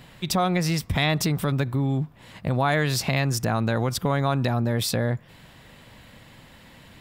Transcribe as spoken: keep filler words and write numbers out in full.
tongue as he's panting from the goo. And why are his hands down there? What's going on down there, sir?